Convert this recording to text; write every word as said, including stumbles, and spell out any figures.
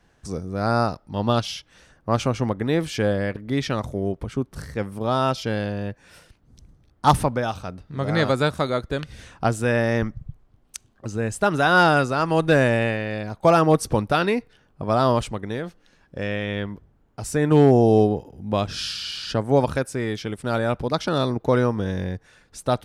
זה, זה היה ממש, ממש משהו מגניב, שהרגיש שאנחנו פשוט חברה שעפה ביחד. מגניב, היה... אז איך חגגתם? אז, אז סתם, זה היה, זה היה מאוד, הכל היה מאוד ספונטני, אבל היה ממש מגניב. עשינו בשבוע וחצי שלפני העלייה לפרודקשן, היה לנו כל יום סטאט,